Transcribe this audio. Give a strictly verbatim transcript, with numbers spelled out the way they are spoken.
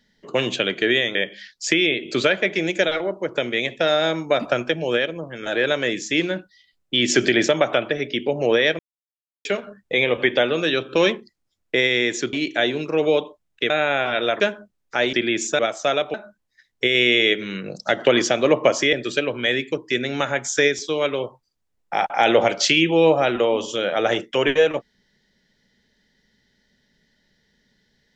Cónchale, qué bien. Eh, sí, tú sabes que aquí en Nicaragua pues también están bastante modernos en el área de la medicina y se utilizan bastantes equipos modernos. De hecho, en el hospital donde yo estoy, eh, se uti- hay un robot que va a la ruta, ahí utiliza la sala por- eh, actualizando los pacientes. Entonces los médicos tienen más acceso a los, a, a los archivos, a los, eh, a las historias de los